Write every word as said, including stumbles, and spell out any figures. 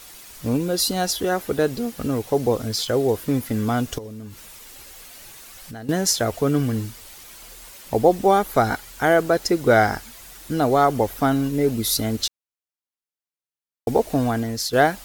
Nwomasua dadaw na ɔrekɔbɔ nsra wɔ mfimfini mantɔw no mu. Na ne nsrakɔ no mu no, ɔbɛbɔ afa Arabategua na wabɔ fan n'abusua nkyɛn. Ɔbɛkɔnwna nsra